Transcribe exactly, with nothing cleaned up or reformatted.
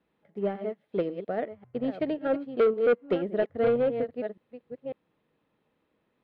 दिया है फ्लेम पर। इनिशियली हम फ्लेम को तेज रख रहे हैं क्योंकि